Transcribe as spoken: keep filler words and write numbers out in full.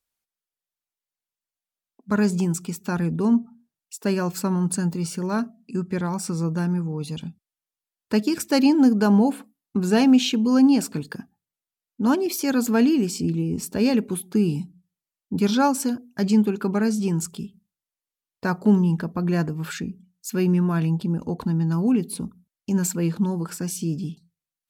Бороздинский старый дом стоял в самом центре села и упирался задами в озеро. Таких старинных домов в Займище было несколько, но они все развалились или стояли пустые. Держался один только Бороздинский, так умненько поглядывавший своими маленькими окнами на улицу и на своих новых соседей.